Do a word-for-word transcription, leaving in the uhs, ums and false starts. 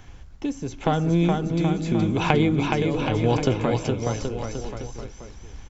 This is primarily due to higher retail and water prices.